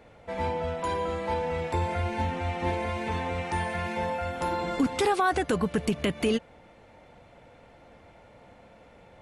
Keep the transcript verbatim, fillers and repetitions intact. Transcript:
உத்தரவாத தொகுப்பு திட்டத்தில்